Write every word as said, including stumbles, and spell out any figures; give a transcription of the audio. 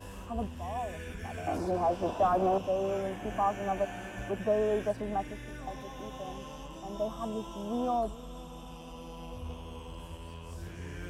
have a ball with each other. He has his dog named Bailey, and he falls in love with, with Bailey just as much as he does with Ethan. And they have this real